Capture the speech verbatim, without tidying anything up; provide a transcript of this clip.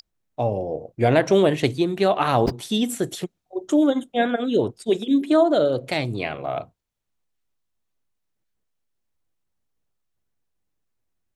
哦，原来中文是音标啊！我第一次听说中文居然能有做音标的概念了。